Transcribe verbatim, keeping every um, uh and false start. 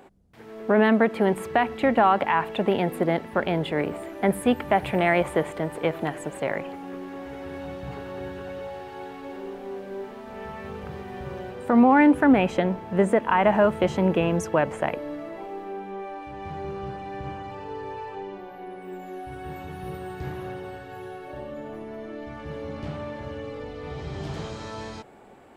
Remember to inspect your dog after the incident for injuries and seek veterinary assistance if necessary. For more information, visit Idaho Fish and Game's website.